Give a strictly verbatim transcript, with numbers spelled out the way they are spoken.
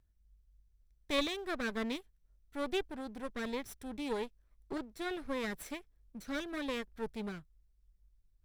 তেলেঙ্গাবাগানে প্রদীপ রুদ্রপালের স্টুডিওয় উজ্জ্বল হয়ে আছে ঝলমলে এক প্রতিমা